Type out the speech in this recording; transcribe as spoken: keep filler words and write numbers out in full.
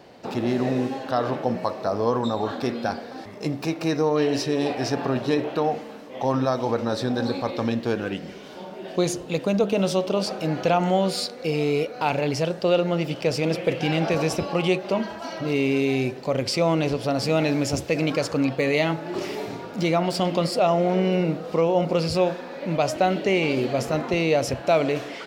Adquirir un carro compactador, una volqueta. ¿En qué quedó ese, ese proyecto con la gobernación del departamento de Nariño? Pues le cuento que nosotros entramos eh, a realizar todas las modificaciones pertinentes de este proyecto, eh, correcciones, subsanaciones, mesas técnicas con el P D A. Llegamos a un, a un, a un proceso bastante, bastante aceptable,